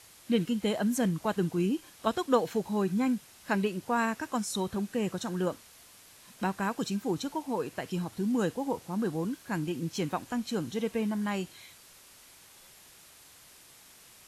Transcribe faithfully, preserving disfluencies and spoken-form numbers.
Nền kinh tế ấm dần qua từng quý, có tốc độ phục hồi nhanh, khẳng định qua các con số thống kê có trọng lượng. Báo cáo của Chính phủ trước Quốc hội tại kỳ họp thứ mười Quốc hội khóa mười bốn khẳng định triển vọng tăng trưởng giê đê pê năm nay